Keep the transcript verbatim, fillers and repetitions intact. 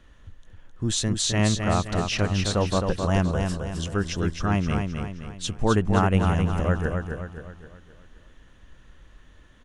who since Sancroft had shut himself up at Lambeth as virtually primate, supported Nottingham with ardor.